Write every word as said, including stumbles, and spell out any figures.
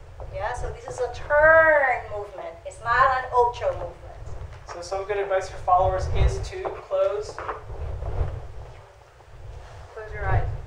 Yeah, so this is a turn movement. It's not an ocho movement. So some good advice for followers is to close. Close your eyes.